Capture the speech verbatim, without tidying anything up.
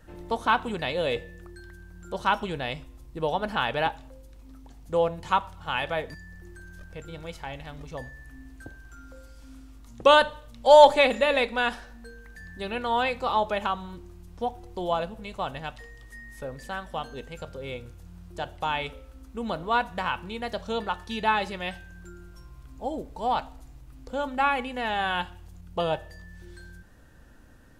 โต๊ะคราฟกูอยู่ไหนเอ่ยโต๊ะคราฟกูอยู่ไหนจะบอกว่ามันหายไปละโดนทับหายไปเพชรนี่ยังไม่ใช้นะครับคุณผู้ชมเปิดโอเคได้เหล็กมาอย่างน้อยๆก็เอาไปทำพวกตัวอะไรพวกนี้ก่อนนะครับเสริมสร้างความอึดให้กับตัวเองจัดไปดูเหมือนว่าดาบนี่น่าจะเพิ่มลัคกี้ได้ใช่ไหมโอ้กอดเพิ่มได้นี่นาเปิด